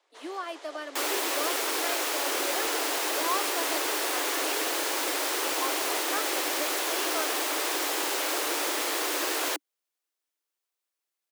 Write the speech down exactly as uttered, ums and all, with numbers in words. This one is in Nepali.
यो आइतबार मैले